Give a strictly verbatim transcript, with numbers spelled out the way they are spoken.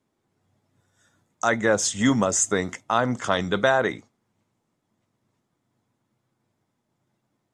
I guess you must think I'm kinda batty.